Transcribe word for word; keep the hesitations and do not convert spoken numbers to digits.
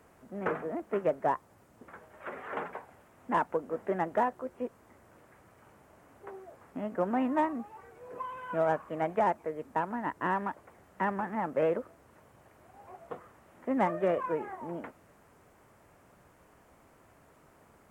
itu jaga. Nah, pag tinagaku si eh, kumainan. Yung kinadyato kita man na ama, ama nga, pero kinadya ko ni